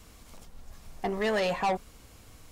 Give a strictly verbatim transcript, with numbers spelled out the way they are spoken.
And really, how